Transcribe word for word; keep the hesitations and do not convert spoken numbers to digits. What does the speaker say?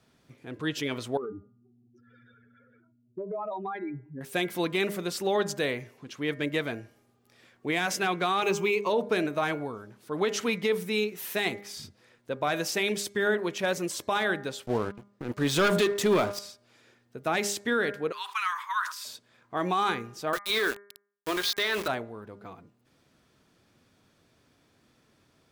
and preaching of his word. Lord God Almighty, we are thankful again for this Lord's Day, which we have been given. We ask now, God, as we open thy word, for which we give thee thanks, that by the same Spirit which has inspired this word and preserved it to us, that thy Spirit would open our hearts, our minds, our ears, to understand thy word, O God.